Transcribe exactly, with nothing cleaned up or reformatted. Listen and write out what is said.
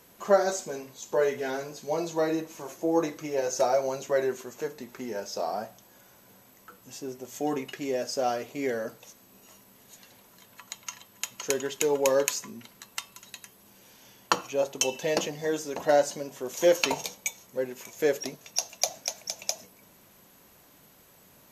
Craftsman spray guns. One's rated for forty P S I, one's rated for fifty P S I. This is the forty P S I here. The trigger still works. Adjustable tension. Here's the Craftsman for fifty, rated for fifty.